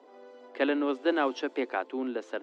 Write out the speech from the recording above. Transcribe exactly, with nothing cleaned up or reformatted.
کە لە نۆزدە ناوچە پێکهاتوون لەسەر